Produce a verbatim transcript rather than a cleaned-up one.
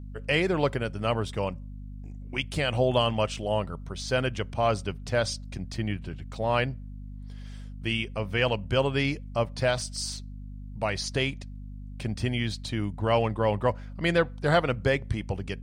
A, they're looking at the numbers going, we can't hold on much longer. Percentage of positive tests continue to decline. The availability of tests by state continues to grow and grow and grow. I mean, they're they're having to beg people to get